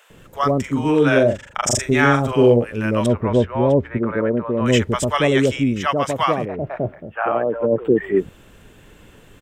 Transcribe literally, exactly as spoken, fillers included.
quanti gol ha segnato il nostro prossimo ospite in collegamento con noi, c'è Pasquale Iachini. Ciao Pasquale. Ciao a tutti.